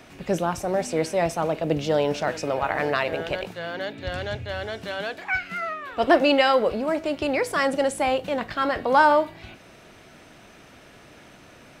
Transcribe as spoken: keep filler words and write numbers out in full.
Because last summer, seriously, I saw like a bajillion sharks in the water. I'm not even kidding. But let me know what you are thinking your sign's gonna say in a comment below.